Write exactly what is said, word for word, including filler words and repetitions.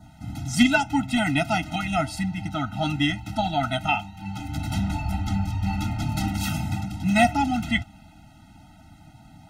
জিলা পৰ্যায়ৰ নেতাই কয়লাৰ সিন্ডিকেটৰ ধন দিয়ে তলৰ নেতা নেতা মন্ত্ৰী